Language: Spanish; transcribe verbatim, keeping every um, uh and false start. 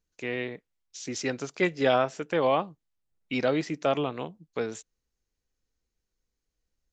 que si sientes que ya se te va, ir a visitarla, ¿no? Pues